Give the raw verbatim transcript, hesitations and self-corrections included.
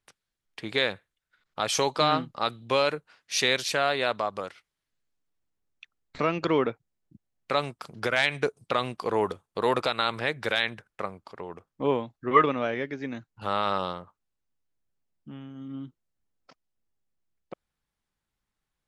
ठीक है। अशोका, हम्म। अकबर, शेरशाह या Babar. Trunk road. Trunk, grand trunk road. Road का नाम है ग्रैंड ट्रंक रोड। ओ, रोड बनवाया क्या किसी ने? हाँ। हम्म।